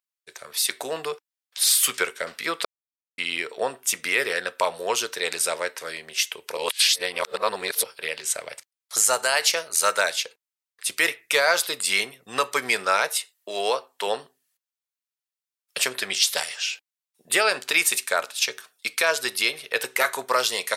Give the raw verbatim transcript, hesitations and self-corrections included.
там, в секунду, суперкомпьютер, и он тебе реально поможет реализовать твою мечту. Просто реализовать. Задача, задача. Теперь каждый день напоминать о том, о чем ты мечтаешь. Делаем тридцать карточек, и каждый день это как упражнение, как